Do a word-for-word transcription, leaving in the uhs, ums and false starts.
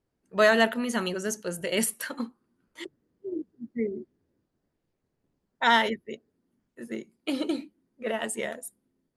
Voy a hablar con mis amigos después de esto. Sí. Ay, sí, sí. Gracias.